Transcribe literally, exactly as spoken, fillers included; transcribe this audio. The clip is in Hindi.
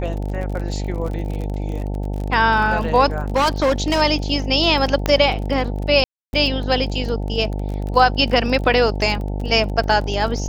पहनते हैं पर जिसकी बॉडी नहीं होती है। हाँ, बहुत बहुत सोचने वाली चीज नहीं है, मतलब तेरे घर पे यूज वाली चीज होती है, वो आपके घर में पड़े होते हैं। ले बता दिया अब इस